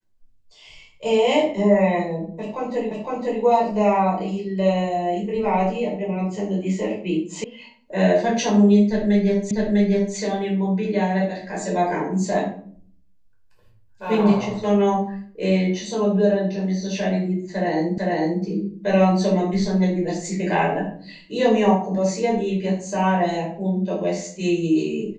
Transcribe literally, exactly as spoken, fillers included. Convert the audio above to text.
E eh, per quanto riguarda il- i privati, abbiamo un'azienda di servizi, eh, facciamo un'intermediazione immobiliare per case vacanze. Quindi ci Ah, sono, eh, ci sono due ragioni sociali differenti, però insomma bisogna diversificare. Io mi occupo sia di piazzare appunto questi